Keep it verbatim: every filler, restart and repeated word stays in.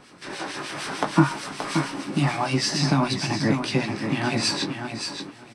Yeah, well, he's, he's always been a great kid. You know, he's, you know, he's